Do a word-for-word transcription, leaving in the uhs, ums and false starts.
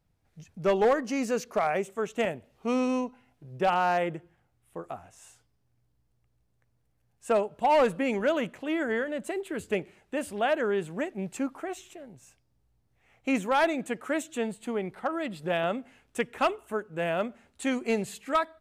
The Lord Jesus Christ, verse ten, who died for us. So Paul is being really clear here, and it's interesting. This letter is written to Christians. He's writing to Christians to encourage them, to comfort them, to instruct